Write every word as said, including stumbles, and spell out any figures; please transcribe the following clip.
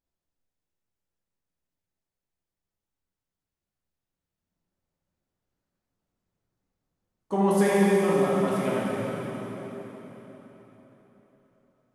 Como seis minutos más, básicamente.